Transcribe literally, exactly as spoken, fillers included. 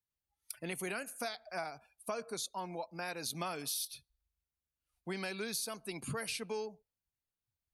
And if we don't fa- uh, focus on what matters most, we may lose something perishable